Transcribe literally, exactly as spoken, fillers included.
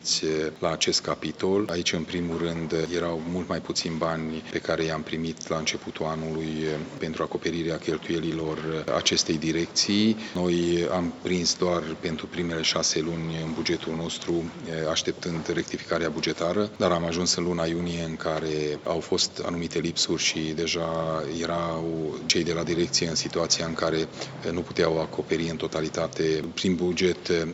la acest capitol. Aici, în primul rând, erau mult mai puțini bani pe care i-am primit la începutul anului pentru acoperirea cheltuielilor acestei direcții. Noi am prins doar pentru primele șase luni în bugetul nostru, așteptând rectificarea bugetară, dar am ajuns în luna iunie în care au fost anumite lipsuri și deja erau cei de la direcție în situația în care nu puteau acoperi în totalitate prin buget